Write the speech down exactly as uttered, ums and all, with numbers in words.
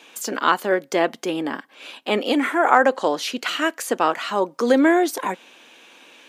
and author Deb Dana. And in her article, she talks about how glimmers are